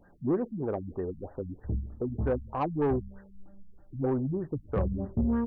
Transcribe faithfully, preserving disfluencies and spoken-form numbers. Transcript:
The other thing that I would do, like I said, is that I will, will use the film